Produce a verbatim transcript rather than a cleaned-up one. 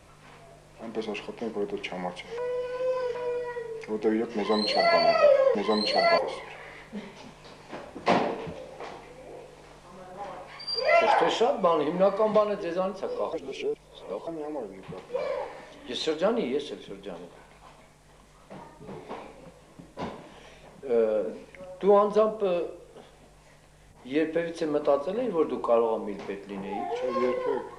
Այնպես աշխատենք, որ հետո չհամարչենք։ Որտեղ իրոք մեզանից շատ բան է, մեզանից շատ բան է։ Ոչ թե շատ բան, հիմնական բանը ձեզանից է կախված։ Ստոխանի համար է նկատի։ Ես շրջանի, ես էլ շրջանի։ Դու անձամբ երբևիցե մտածել էի, որ դու կարող ես միլպետ լինեի։ Չէ, երբեք։